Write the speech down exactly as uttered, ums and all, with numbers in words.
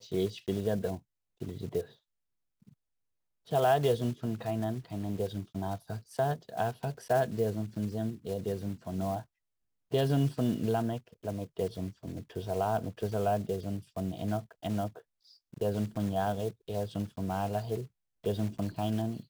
filho de Adão, filho de Deus. Tchala, der Sohn von Kainan, Kainan der Sohn von Arphaxad, Arphaxad der Sohn von Sem, er der Sohn von Noah, der Sohn von Lamech, Lamech der Sohn von Methuselah, Methuselah der Sohn von Enoch, Enoch der Sohn von Jared, er Sohn von Malahel, der Sohn von Kainan,